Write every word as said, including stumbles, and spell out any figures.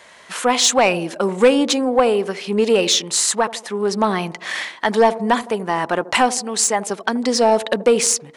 A fresh wave, a raging wave of humiliation swept through his mind and left nothing there but a personal sense of undeserved abasement.